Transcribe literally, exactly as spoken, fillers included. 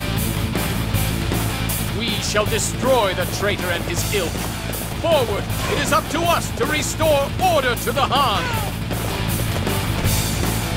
We shall destroy the traitor and his ilk. Forward! It is up to us to restore order to the Han!